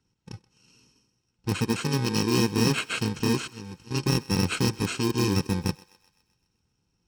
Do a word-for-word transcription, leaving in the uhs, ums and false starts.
Las ecuaciones de la vía Gauss se introducen en la química para hacer posible la comparación.